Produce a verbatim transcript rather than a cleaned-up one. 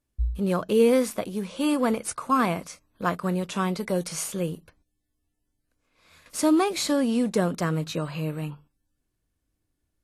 in your ears that you hear when it's quiet, like when you're trying to go to sleep. So make sure you don't damage your hearing.